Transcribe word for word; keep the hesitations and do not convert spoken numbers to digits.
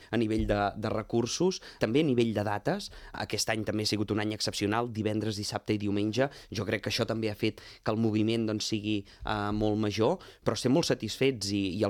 a nivell de, de recursos, també a nivell de dates. Aquest any també ha sigut un any excepcional, divendres, dissabte i diumenge. Jo crec que això també ha fet que el moviment doncs, sigui eh, molt major, però estem molt satisfets i, i el